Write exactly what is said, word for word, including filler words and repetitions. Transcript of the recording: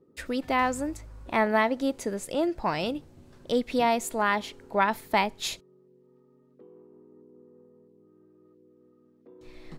three thousand and navigate to this endpoint, A P I slash graph fetch.